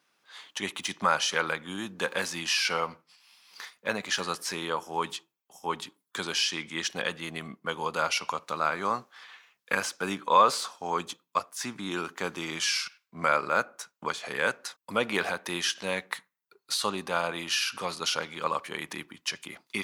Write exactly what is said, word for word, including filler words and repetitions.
csak egy kicsit más jellegű, de ez is, ennek is az a célja, hogy, hogy közösségi és ne egyéni megoldásokat találjon. Ez pedig az, hogy a civilkedés mellett vagy helyett a megélhetésnek szolidáris gazdasági alapjait építse ki. És